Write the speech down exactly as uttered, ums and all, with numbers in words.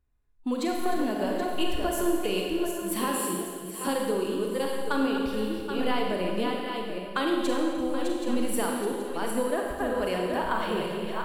मुजफ्फरनगर इथपासून ते झांसी, हरदोई, अमेठी, रायबरेली आणि जौनपूर, मिर्झापूर, गोरखपूरपर्यंत आहे.